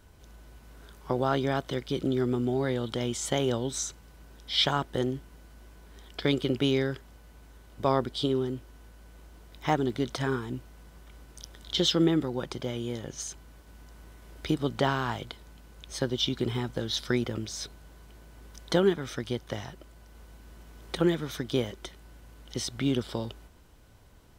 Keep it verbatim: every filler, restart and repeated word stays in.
or while you're out there getting your Memorial Day sales, shopping, drinking beer, barbecuing, having a good time, just remember what today is. People died so that you can have those freedoms. Don't ever forget that. Don't ever forget. It's beautiful.